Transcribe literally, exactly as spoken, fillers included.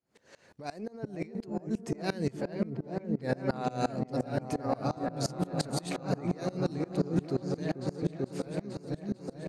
مع ان انا اللي جيت وقلت يعني فاهم يعني انا مثلا انت ما بالظبط ما شفتيش لوحدك يعني انا اللي جيت وقلت وبتاع فاهم